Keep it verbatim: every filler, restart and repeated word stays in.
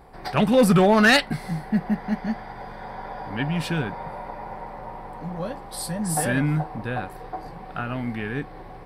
Don't close the door on that. Maybe you should. What? Sin death. Sin death. I don't get it.